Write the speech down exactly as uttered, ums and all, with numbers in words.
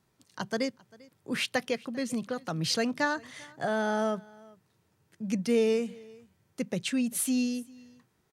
A tady, a tady už tak jakoby vznikla ta myšlenka, uh, kdy ty pečující